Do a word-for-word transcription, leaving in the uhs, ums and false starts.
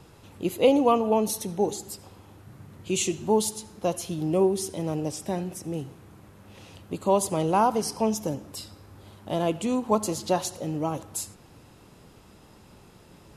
If anyone wants to boast, he should boast that he knows and understands me. Because my love is constant, and I do what is just and right.